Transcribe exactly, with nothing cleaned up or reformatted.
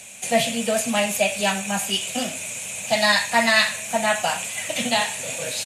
especially those mindset yang masih hmm, kena kena kenapa kena